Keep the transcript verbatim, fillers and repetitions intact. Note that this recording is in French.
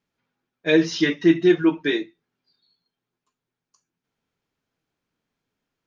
Elle s'y était développée.